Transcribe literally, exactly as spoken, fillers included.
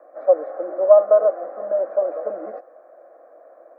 çalıştım. Duvarlara tutunmaya çalıştım. Hiç